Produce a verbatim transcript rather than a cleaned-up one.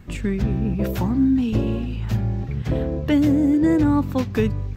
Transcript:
tree for me. Been an awful good